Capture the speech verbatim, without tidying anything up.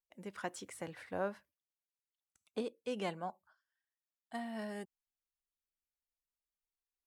des pratiques self-love et également, heu